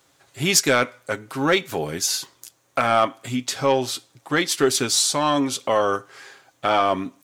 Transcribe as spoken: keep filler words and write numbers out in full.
he's got a great voice. Um, he tells great stories. His songs are um,